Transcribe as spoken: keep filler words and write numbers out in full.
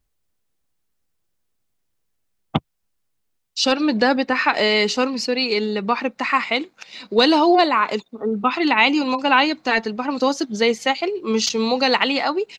شرم ده بتاعها آه، شرم سوري البحر بتاعها حلو، ولا هو الع... البحر العالي والموجة العالية بتاعت البحر المتوسط زي الساحل، مش الموجة العالية قوي،